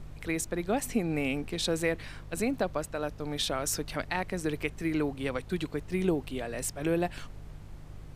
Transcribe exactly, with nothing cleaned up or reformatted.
Rész pedig azt hinnénk, és azért az én tapasztalatom is az, hogyha elkezdődik egy trilógia, vagy tudjuk, hogy trilógia lesz belőle,